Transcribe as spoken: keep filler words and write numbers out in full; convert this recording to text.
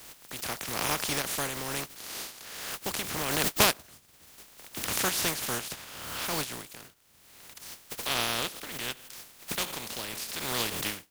be talking about hockey that Friday morning. We'll keep promoting it, but first things first, how was your weekend? Uh, it was pretty good. No complaints. Didn't really do